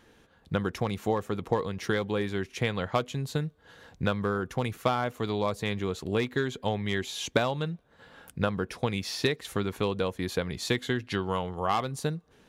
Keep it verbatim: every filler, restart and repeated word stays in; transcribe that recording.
Number twenty-four for the Portland Trailblazers, Chandler Hutchinson. Number twenty-five for the Los Angeles Lakers, Omir Spellman. Number twenty-six for the Philadelphia seventy-sixers, Jerome Robinson.